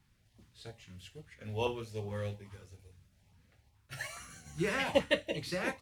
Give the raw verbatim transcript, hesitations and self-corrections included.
section of Scripture. And woe was the world because of it. Yeah, exactly.